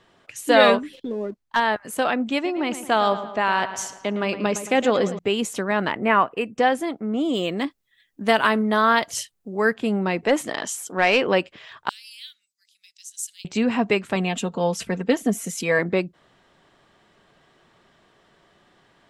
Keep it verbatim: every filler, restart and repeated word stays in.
So, yes, Lord. Um, so I'm giving myself that, and my, my schedule is based around that. Now, it doesn't mean that I'm not working my business, right? Like I am working my business, and I do have big financial goals for the business this year and big